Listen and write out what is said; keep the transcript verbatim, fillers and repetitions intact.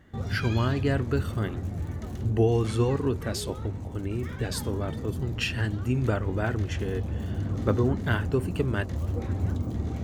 شما اگر بخواین بازار رو تصاحب کنید دستاوردهاتون چندین برابر میشه و به اون اهدافی که مد